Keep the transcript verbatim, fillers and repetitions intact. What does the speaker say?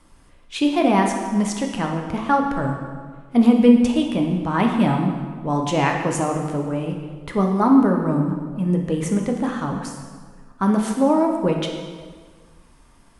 She had asked Mister Keller to help her, and had been taken by him, while Jack was out of the way, to a lumber room in the basement of the house, on the floor of which